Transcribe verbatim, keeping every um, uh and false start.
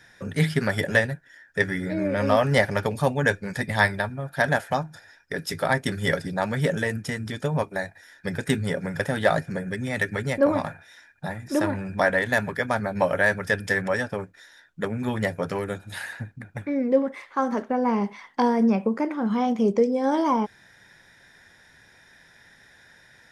ít khi mà hiện lên ấy, tại vì Ừ, nó, ừ. nó nhạc nó cũng không có được thịnh hành lắm, nó khá là flop. Kiểu chỉ có ai tìm hiểu thì nó mới hiện lên trên YouTube, hoặc là mình có tìm hiểu, mình có theo dõi thì mình mới nghe được mấy nhạc Đúng của rồi, họ. Đấy, đúng rồi. xong bài đấy là một cái bài mà mở ra một chân trời mới cho tôi, đúng gu nhạc của tôi luôn. Ừ, đúng rồi. Không, thật ra là ờ, nhạc của Cánh Hồi Hoang thì tôi nhớ là